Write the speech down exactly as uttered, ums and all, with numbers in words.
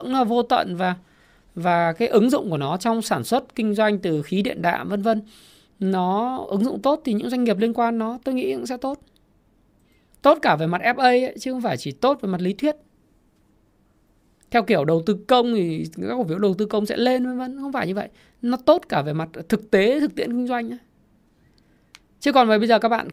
vô tận và và cái ứng dụng của nó trong sản xuất kinh doanh từ khí điện đạm vân vân nó ứng dụng tốt thì những doanh nghiệp liên quan nó tôi nghĩ cũng sẽ tốt. Tốt cả về mặt ép a ấy, chứ không phải chỉ tốt về mặt lý thuyết. Theo kiểu đầu tư công thì các cổ phiếu đầu tư công sẽ lên vân vân, không phải như vậy. Nó tốt cả về mặt thực tế, thực tiễn kinh doanh ấy. Chứ còn bây giờ các bạn